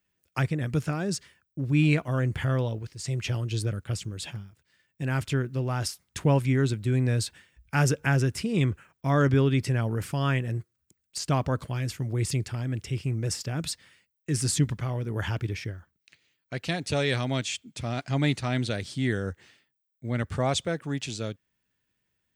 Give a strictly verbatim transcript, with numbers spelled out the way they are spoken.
I can empathize. We are in parallel with the same challenges that our customers have. And after the last twelve years of doing this as, as a team, our ability to now refine and stop our clients from wasting time and taking missteps is the superpower that we're happy to share. I can't tell you how much time, how many times I hear when a prospect reaches out